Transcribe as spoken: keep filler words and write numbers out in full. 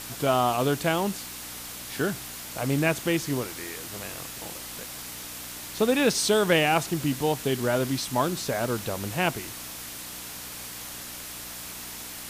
uh, other towns? Sure. I mean, that's basically what it is. I mean, I don't know what it is. So they did a survey asking people if they'd rather be smart and sad or dumb and happy.